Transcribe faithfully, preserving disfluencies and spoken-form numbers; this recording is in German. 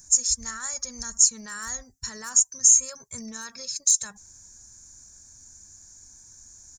sich nahe dem Nationalen Palastmuseum im nördlichen Stadtteil.